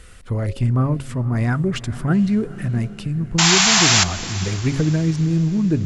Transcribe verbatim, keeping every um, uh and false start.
So I came out from my ambush to find you, and I came upon your bodyguard, and they recognized me and wounded me.